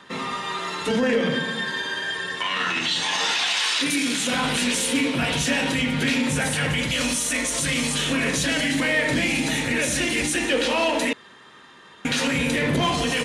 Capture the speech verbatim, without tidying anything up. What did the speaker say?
For real. These rhymes is sweet like jelly beans. I carry M sixteens with a cherry red bean and a chicken to the bone. Clean and pump with it.